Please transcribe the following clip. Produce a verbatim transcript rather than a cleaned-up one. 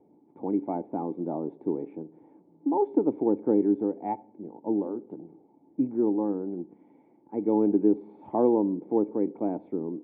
twenty-five thousand dollars tuition. Most of the fourth graders are act, you know, alert and eager to learn. And I go into this Harlem fourth grade classroom,